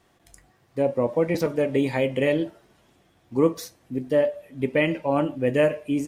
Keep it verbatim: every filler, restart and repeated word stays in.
The properties of the dihedral groups with depend on whether is